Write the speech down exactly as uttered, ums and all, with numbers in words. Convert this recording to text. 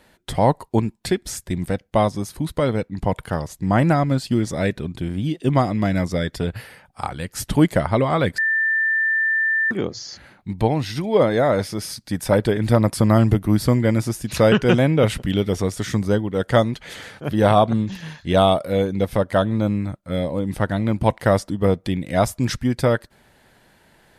Talk und Tipps, dem Wettbasis Fußballwetten-Podcast. Mein Name ist Julius Eid und wie immer an meiner Seite Alex Troika. Hallo Alex. Julius. Bonjour, ja, es ist die Zeit der internationalen Begrüßung, denn es ist die Zeit der Länderspiele, das hast du schon sehr gut erkannt. Wir haben ja äh, in der vergangenen, äh, im vergangenen Podcast über den ersten Spieltag